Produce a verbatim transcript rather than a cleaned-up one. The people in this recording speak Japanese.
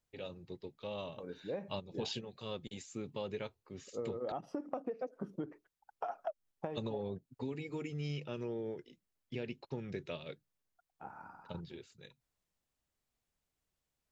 イランドとか、そうですね。あの、いや、星のカービィスーパーデラックスとうん、か、あスーパーデラックス、最高。あの、ゴリゴリに、あの、いやり込んでたああ、感じですね。